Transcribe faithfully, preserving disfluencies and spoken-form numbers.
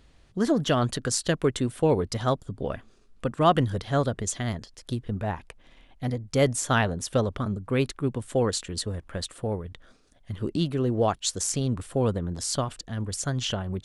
Little John took a step or two forward to help the boy, but Robin Hood held up his hand to keep him back, and a dead silence fell upon the great group of foresters who had pressed forward, and who eagerly watched the scene before them in the soft amber sunshine which